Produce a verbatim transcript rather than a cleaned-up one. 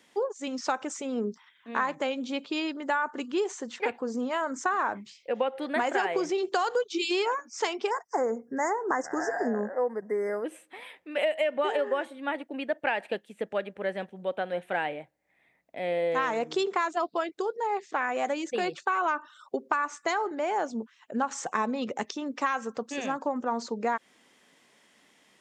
Cozinho, só que assim, ai, Hum. tem dia que me dá uma preguiça de ficar cozinhando, sabe. Eu boto tudo na Mas eu airfryer. cozinho todo dia sem querer, né, mas cozinho. Ah, oh, meu Deus. Eu eu bo eu gosto demais de comida prática que você pode, por exemplo, botar no airfryer. Eh Ai, aqui em casa eu ponho tudo na airfryer, era isso que eu ia Sim. te falar. O pastel mesmo nossa, amiga, aqui em casa eu tô Hum. precisando comprar um sugar